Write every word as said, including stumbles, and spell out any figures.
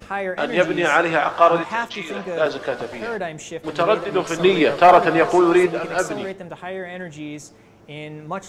أن يبني عليها عقار التأجيل لا زكاة فيها. متردد في النية، تارة يقول يريد أن أبني